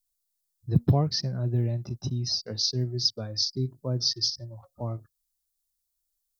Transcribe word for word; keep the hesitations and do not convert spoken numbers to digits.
The parks and other entities are serviced by a statewide system of park